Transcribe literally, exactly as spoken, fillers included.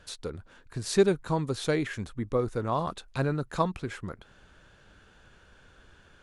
consider conversation to be both an art and an accomplishment.